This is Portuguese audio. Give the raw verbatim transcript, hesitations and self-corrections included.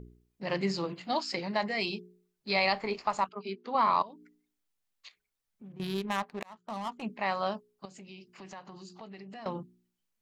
Era dezoito, não sei, uma idade aí. E aí ela teria que passar pro ritual de maturação, assim, pra ela conseguir usar todos os poderes dela.